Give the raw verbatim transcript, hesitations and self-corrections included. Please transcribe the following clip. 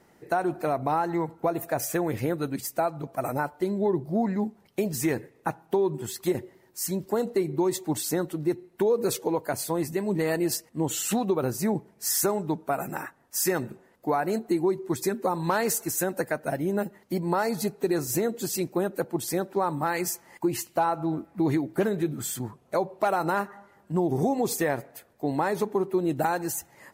O secretário do Trabalho, Qualificação e Renda do Estado do Paraná tem orgulho em dizer a todos que cinquenta e dois por cento de todas as colocações de mulheres no sul do Brasil são do Paraná, sendo quarenta e oito por cento a mais que Santa Catarina e mais de trezentos e cinquenta por cento a mais que o estado do Rio Grande do Sul. É o Paraná no rumo certo, com mais oportunidades